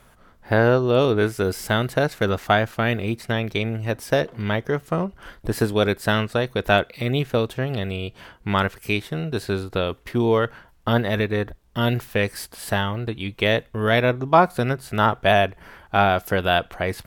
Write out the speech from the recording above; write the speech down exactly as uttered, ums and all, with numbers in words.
Hello, this is a sound test for the Fifine H nine gaming headset microphone. This is what it sounds like without any filtering, any modification. This is the pure, unedited, unfixed sound that you get right out of the box, and it's not bad uh, for that price